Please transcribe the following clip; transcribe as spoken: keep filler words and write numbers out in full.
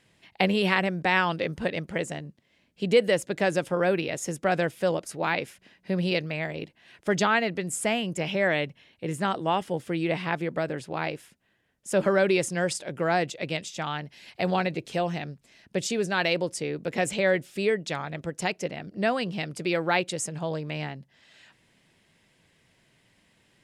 and he had him bound and put in prison. He did this because of Herodias, his brother Philip's wife, whom he had married. For John had been saying to Herod, "It is not lawful for you to have your brother's wife." So Herodias nursed a grudge against John and wanted to kill him, but she was not able to, because Herod feared John and protected him, knowing him to be a righteous and holy man.